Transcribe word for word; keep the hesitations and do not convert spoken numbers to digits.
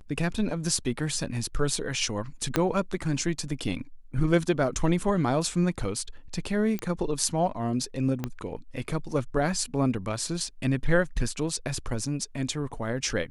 The captain of the Speaker sent his purser ashore to go up the country to the king, who lived about twenty-four miles from the coast, to carry a couple of small arms inlaid with gold, a couple of brass blunderbusses, and a pair of pistols as presents, and to require trade.